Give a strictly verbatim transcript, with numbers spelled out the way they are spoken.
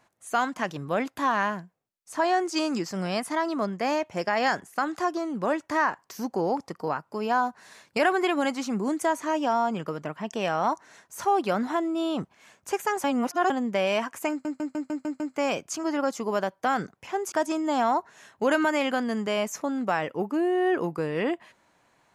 썸 타긴 뭘 타. 서현진, 유승우의 사랑이 뭔데, 배가연, 썸 타긴 뭘 타 두 곡 듣고 왔고요. 여러분들이 보내주신 문자 사연 읽어보도록 할게요. 서연화님, 책상 서 있는 거 싫어하는데 학생 때 친구들과 주고받았던 편지까지 있네요. 오랜만에 읽었는데 손발 오글오글.